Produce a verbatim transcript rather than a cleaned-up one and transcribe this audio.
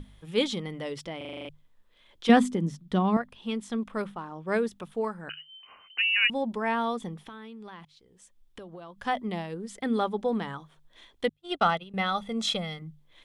vision in those days. Justin's dark, handsome profile rose before her. Oval brows and fine lashes, the well-cut nose and lovable mouth, the Peabody mouth and chin.